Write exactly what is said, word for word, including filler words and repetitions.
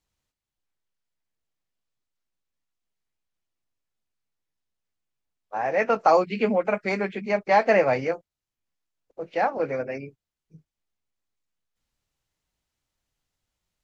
अरे तो ताऊ जी की मोटर फेल हो चुकी है, अब क्या करे भाई अब। तो क्या बोले बताइए।